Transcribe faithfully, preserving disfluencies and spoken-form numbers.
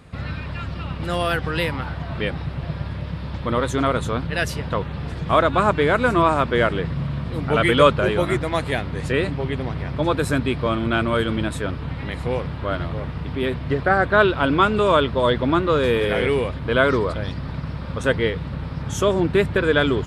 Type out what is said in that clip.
No va a haber problema. Bien. Bueno, ahora sí, un abrazo, ¿eh? Gracias. Chau. Ahora, ¿vas a pegarle o no vas a pegarle? Un poquito, a la pelota, un digo. Un poquito ¿no? más que antes. ¿Sí? Un poquito más que antes. ¿Cómo te sentís con una nueva iluminación? Mejor. Bueno. Mejor. Y, y estás acá al, al mando, al, al comando de, de la grúa. De la grúa. Sí. O sea que sos un tester de la luz.